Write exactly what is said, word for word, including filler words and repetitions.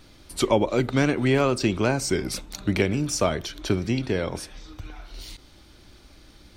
To our augmented reality glasses, we gain insight to the details.